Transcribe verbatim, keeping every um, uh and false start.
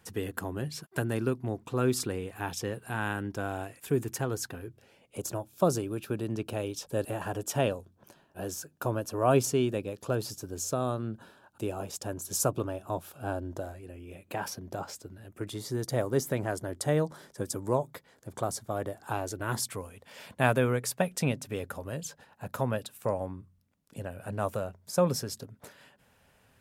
to be a comet. Then they look more closely at it, and uh, through the telescope, it's not fuzzy, which would indicate that it had a tail. As comets are icy, they get closer to the sun. The ice tends to sublimate off, and uh, you know you get gas and dust, and it produces a tail. This thing has no tail, so it's a rock. They've classified it as an asteroid. Now, they were expecting it to be a comet, a comet from you know another solar system.